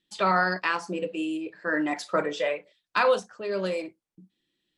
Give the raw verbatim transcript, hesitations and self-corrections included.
star asked me to be her next protege, I was clearly